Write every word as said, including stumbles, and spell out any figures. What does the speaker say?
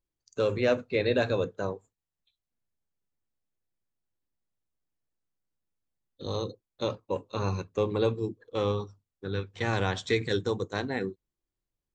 तो अभी आप कनाडा का बताओ। अ, अ, अ, अ, तो मतलब अ, मतलब क्या राष्ट्रीय खेल तो बताना है।